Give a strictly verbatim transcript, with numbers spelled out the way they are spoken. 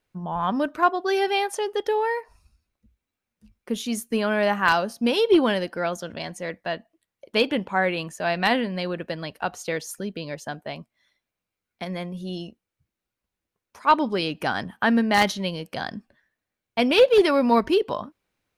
mom would probably have answered the door because she's the owner of the house. Maybe one of the girls would have answered, but they'd been partying, so I imagine they would have been like upstairs sleeping or something. And then he, probably a gun. I'm imagining a gun. And maybe there were more people.